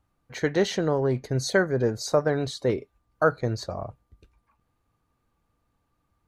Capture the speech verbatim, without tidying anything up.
A traditionally conservative southern state, Arkansas.